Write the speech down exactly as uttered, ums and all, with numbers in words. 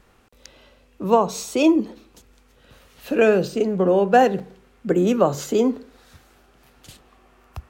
Vassin. Frøsin blåbær blir vassin.